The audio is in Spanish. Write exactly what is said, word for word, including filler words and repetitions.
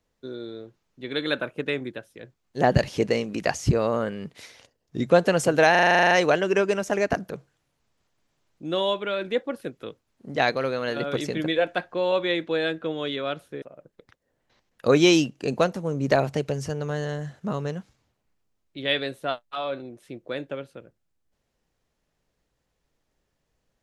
Uh, yo creo que la tarjeta de invitación. La tarjeta de invitación. ¿Y cuánto nos saldrá? Igual no creo que nos salga tanto. No, pero el diez por ciento. Ya, coloquemos el diez Para por ciento. imprimir hartas copias y puedan como llevarse. Oye, ¿y en cuántos invitados estáis pensando más, más o menos? Y ya he pensado en cincuenta personas.